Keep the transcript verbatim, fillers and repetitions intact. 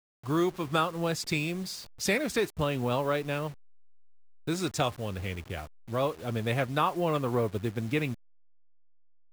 group of Mountain West teams. San Diego State's playing well right now. This is a tough one to handicap. Road, I mean, they have not won on the road, but they've been getting